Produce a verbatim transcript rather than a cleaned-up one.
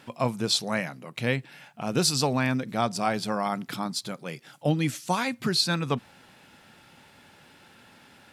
of this land, okay? Uh, this is a land that God's eyes are on constantly. Only five percent of the